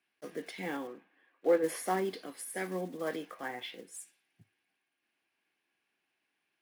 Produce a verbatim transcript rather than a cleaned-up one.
of the town were the site of several bloody clashes.